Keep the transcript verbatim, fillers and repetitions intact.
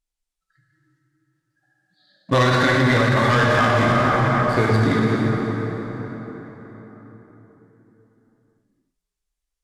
Well, it's going to be like a hard copy, so to speak.